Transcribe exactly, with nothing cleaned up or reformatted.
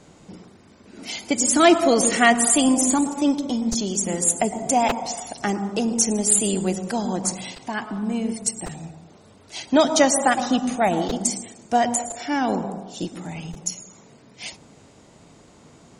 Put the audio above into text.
The disciples had seen something in Jesus, a depth and intimacy with God that moved them. Not just that he prayed, but how he prayed.